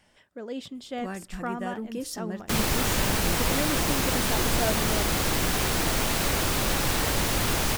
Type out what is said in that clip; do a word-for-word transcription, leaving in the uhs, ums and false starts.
relationships, trauma, and so much. If you're listening to this episode